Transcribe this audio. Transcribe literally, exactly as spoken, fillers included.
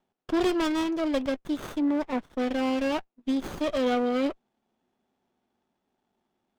Pur rimanendo legatissimo a Ferrara, visse e lavorò